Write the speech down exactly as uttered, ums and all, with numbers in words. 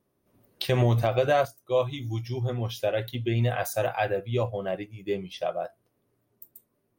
که معتقد است گاهی وجوه مشترکی بین اثر ادبی یا هنری دیده میشود